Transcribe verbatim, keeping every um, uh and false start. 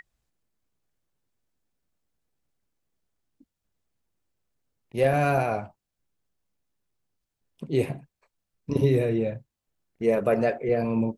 Ya, iya, iya, iya. Ya banyak yang